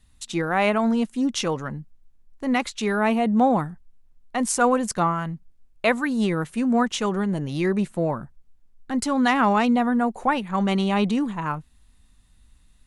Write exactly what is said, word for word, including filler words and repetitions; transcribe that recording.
Next year I had only a few children. The next year I had more. And so it has gone. Every year a few more children than the year before. Until now I never know quite how many I do have.